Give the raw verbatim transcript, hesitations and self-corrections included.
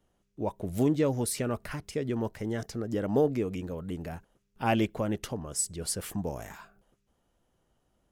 wa kuvunja uhusiano kati ya Jomo Kenyatta na Jaramogi Oginga Odinga alikuwa ni Thomas Joseph Mboya.